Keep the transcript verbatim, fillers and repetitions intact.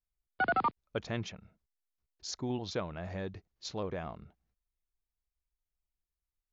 Attention! School zone ahead, slow down.